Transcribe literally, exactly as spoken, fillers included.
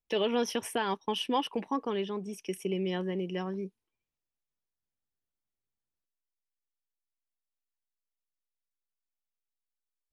te rejoins sur ça, hein. Franchement, je comprends quand les gens disent que c'est les meilleures années de leur vie.